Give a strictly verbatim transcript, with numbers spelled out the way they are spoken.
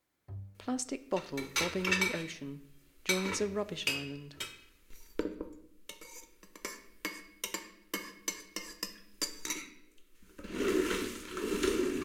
Plastic bottle bobbing in the ocean joins a rubbish island.